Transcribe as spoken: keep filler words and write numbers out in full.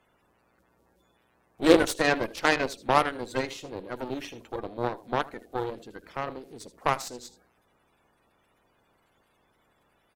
We understand that China's modernization and evolution toward a more market-oriented economy is a process